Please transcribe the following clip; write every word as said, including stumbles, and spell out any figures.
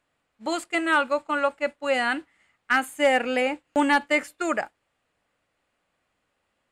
Busquen algo con lo que puedan hacerle una textura.